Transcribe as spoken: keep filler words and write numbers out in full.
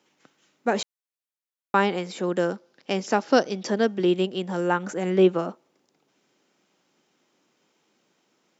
but she was in spine and shoulder and suffered internal bleeding in her lungs and liver